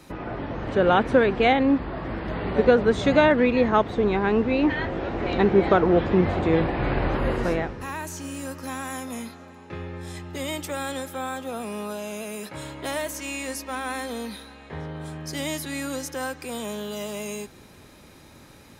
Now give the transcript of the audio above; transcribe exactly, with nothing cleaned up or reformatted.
Gelato again, because the sugar really helps when you're hungry, and we've got walking to do. So yeah. I see you climbing, been trying to find your way. Let's see you smiling since we were stuck in lake.